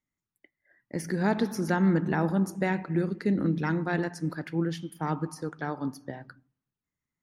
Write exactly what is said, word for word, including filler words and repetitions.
Es gehörte zusammen mit Laurenzberg, Lürken und Langweiler zum katholischen Pfarrbezirk Laurenzberg.